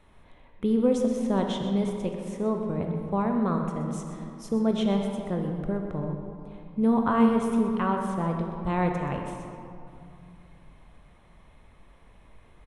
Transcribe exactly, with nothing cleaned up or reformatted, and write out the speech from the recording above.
Rivers of such mystic silver and far mountains so majestically purple, no eye has seen outside of paradise.